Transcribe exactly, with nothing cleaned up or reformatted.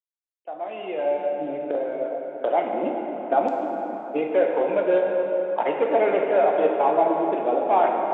තමයි අ, මේක කරන්නේ. නමුත් ඒක කොහොමද අහිතකර ලෙස අපේ සාමාන්‍ය ජීවිතේට බලපාන්නේ?